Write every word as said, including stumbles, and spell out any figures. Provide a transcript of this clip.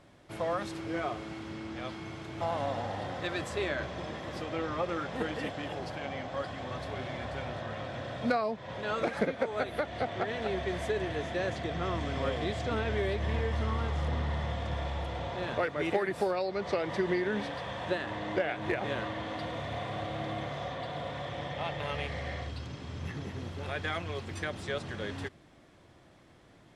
Forest? Yeah. Yep. Oh. If it's here. So there are other crazy people standing in parking lots waving antennas around. No. No, there's people like Randy who can sit at his desk at home and work. Do you still have your egg beaters and all that stuff? Yeah. All right, my meters. forty-four elements on two meters? That. That, yeah. Yeah. Hot, honey. I downloaded the cups yesterday, too.